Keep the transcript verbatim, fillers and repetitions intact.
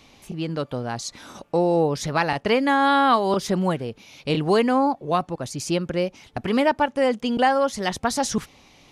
recibiendo todas. O se va la trena o se muere. El bueno, guapo casi siempre, la primera parte del tinglado se las pasa sufriendo